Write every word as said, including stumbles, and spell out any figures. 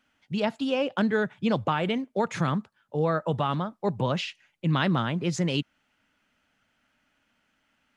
The F D A under, you know, Biden or Trump or Obama or Bush, in my mind, is an agency